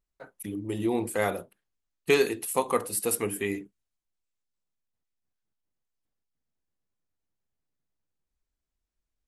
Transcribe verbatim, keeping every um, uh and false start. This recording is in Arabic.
المليون فعلا. ت- تفكر تستثمر في ايه؟